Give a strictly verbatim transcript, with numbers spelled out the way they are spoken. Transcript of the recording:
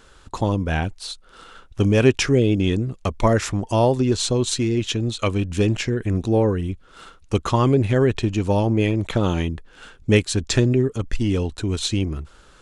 combats, the Mediterranean, apart from all the associations of adventure and glory, the common heritage of all mankind, makes a tender appeal to a seaman.